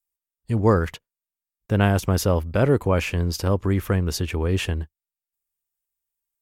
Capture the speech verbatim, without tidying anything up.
It worked. Then I asked myself better questions to help reframe the situation.